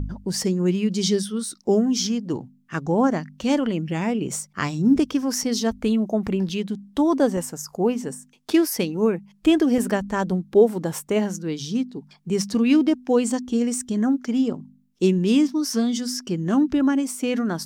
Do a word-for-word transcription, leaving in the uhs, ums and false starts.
o senhorio de Jesus ungido. Agora, quero lembrar-lhes, ainda que vocês já tenham compreendido todas essas coisas, que o Senhor, tendo resgatado um povo das terras do Egito, destruiu depois aqueles que não criam. E mesmo os anjos que não permaneceram nas